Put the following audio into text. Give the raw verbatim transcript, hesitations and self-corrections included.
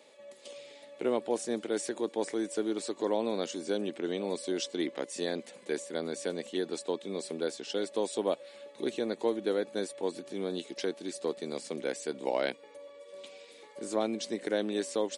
Prema posljednjem preseku od posledica virusa korona u našoj zemlji preminulo se još tri pacijenta. Testirano je sedam hiljada sto osamdeset šest osoba, kojih je na kovid devetnaest pozitivno njih četiristo osamdeset dva. Zvanični Kremlj je saopštio